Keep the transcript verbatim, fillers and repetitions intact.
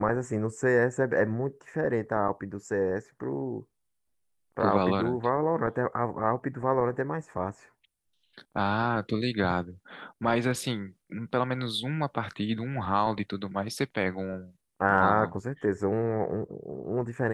Mas assim, no C S é, é muito diferente a Alp do C S pro, pra Pro Alp do Valorant. Valorant. É- A, a Alp do Valorant é mais fácil. Ah, tô ligado. Mas assim, um- pelo menos uma partida, um round e tudo mais, você pega um, Ah, uma. com certeza. Um, um, um diferente.